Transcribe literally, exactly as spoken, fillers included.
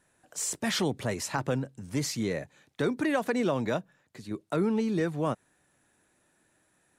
Special place happen this year. Don't put it off any longer, because you only live once.